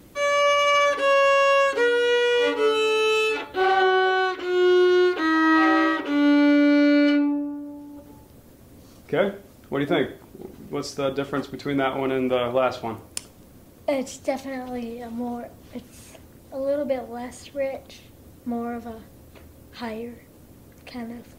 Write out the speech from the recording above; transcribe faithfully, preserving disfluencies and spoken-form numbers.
Okay, what do you think? What's the difference between that one and the last one? It's definitely a more, it's a little bit less rich, more of a higher kind of